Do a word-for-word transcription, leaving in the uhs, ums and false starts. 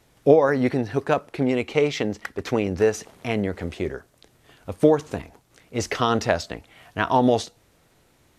Or you can hook up communications between this and your computer. A fourth thing is contesting. Now, almost